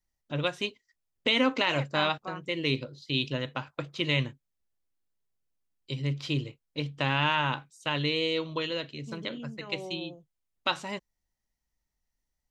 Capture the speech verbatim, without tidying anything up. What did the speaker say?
algo así. Pero claro, De está papa. bastante lejos. Sí, la de Pascua es chilena, es de Chile. Está, sale un vuelo de aquí de Qué Santiago, así que sí, lindo. pasas